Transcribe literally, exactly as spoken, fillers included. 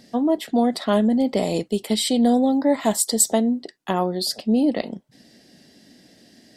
how much more time in a day because she no longer has to spend hours commuting.